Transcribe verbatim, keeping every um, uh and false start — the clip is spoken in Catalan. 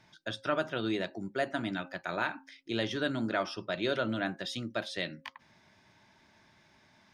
Es troba traduïda completament al català i l'ajuda en un grau superior al noranta-cinc per cent.